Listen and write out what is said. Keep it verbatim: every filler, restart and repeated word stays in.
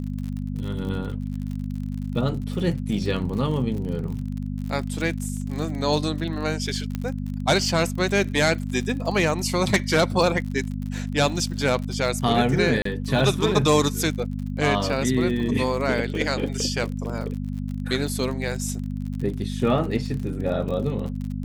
Ee, ben turret diyeceğim buna ama bilmiyorum. Ha, turret ne olduğunu bilmemen şaşırttı. Ayrıca Charles Barkley evet bir yerde dedin ama yanlış olarak cevap olarak dedin. Yanlış bir cevaptı Charles Barkley. Harbi mi? Charles Barkley. Bunun da doğrusuydu. Evet abi. Charles Barkley bunu doğru ayarladı. Yanlış yaptın abi. Benim sorum gelsin. Peki şu an eşitiz galiba değil mi?